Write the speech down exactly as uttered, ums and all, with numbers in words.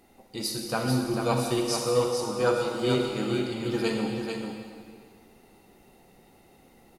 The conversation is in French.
et se termine boulevard Félix Faure, Aubervilliers et rue Émile Reynaud.